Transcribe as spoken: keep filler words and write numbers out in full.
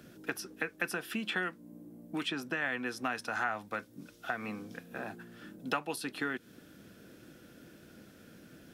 it's it's a feature which is there and is nice to have, but I mean, uh, double security